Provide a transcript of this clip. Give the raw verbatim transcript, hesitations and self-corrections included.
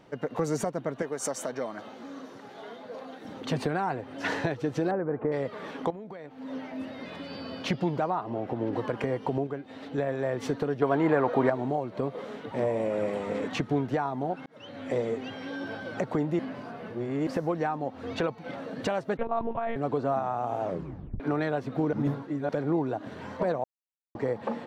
Cos'è stata per te questa stagione? Eccezionale, eccezionale perché comunque ci puntavamo, comunque, perché comunque le, le, il settore giovanile lo curiamo molto, eh, ci puntiamo eh, e quindi se vogliamo ce, la, ce l'aspettavamo, ma è una cosa non era sicura per nulla, però che